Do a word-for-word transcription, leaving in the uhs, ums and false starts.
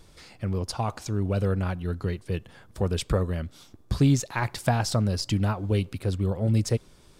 and we'll talk through whether or not you're a great fit for this program. Please act fast on this. Do not wait, because we will only take